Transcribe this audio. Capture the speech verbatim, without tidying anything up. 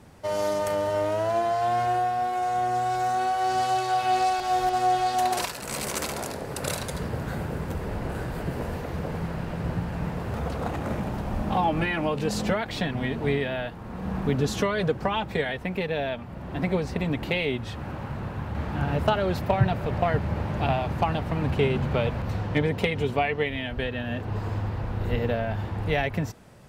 Oh man, well, destruction. We we uh, we destroyed the prop here. I think it uh, I think it was hitting the cage. Uh, I thought it was far enough apart, uh, far enough from the cage, but maybe the cage was vibrating a bit, and it it uh, yeah, I can see